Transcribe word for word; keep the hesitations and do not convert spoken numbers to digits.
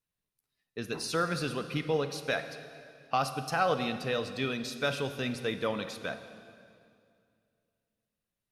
is that service is what people expect. Hospitality entails doing special things they don't expect.